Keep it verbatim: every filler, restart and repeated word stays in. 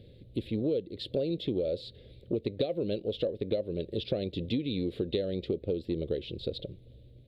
if you would, explain to us what the government, we'll start with the government, is trying to do to you for daring to oppose the immigration system.